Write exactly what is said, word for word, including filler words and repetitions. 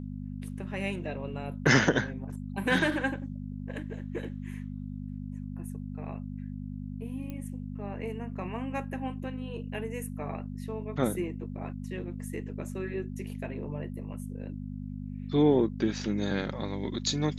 きっと早いんだろうなって思いますそっかそっか。えー、そっか。え、なんか漫画って本当にあれですか、小学生とか中学生とかそういう時期から読まれてます？そうですね。あの、うちの